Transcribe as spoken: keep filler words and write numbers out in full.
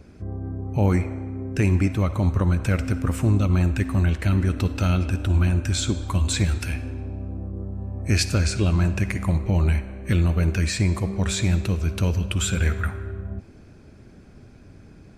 Hoy te invito a comprometerte profundamente con el cambio total de tu mente subconsciente. Esta es la mente que compone el noventa y cinco por ciento de todo tu cerebro.